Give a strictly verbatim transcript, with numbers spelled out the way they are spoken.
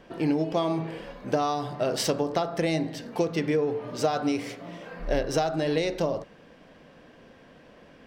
In upam, da se bo ta trend, kot je bil zadnjih, zadnje leto,